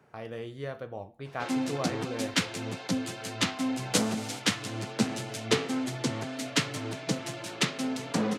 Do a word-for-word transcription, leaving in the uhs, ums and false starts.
ไปเลยเหี้ยไปบอกพี่กั๊กตัวให้เลย